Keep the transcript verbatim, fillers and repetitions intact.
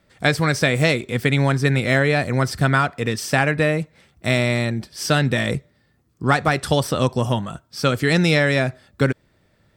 I just want to say, hey, if anyone's in the area and wants to come out, it is Saturday and Sunday, right by Tulsa, Oklahoma. So if you're in the area, go to